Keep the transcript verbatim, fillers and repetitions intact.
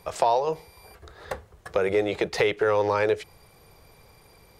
a follow. But again, you could tape your own line if